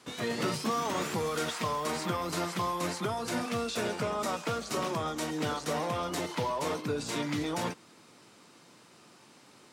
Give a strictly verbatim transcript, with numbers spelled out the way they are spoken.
Ты снова куришь, снова слезы, снова слезы на щеках. А ты ждала меня, ждала, не холод до семи утра.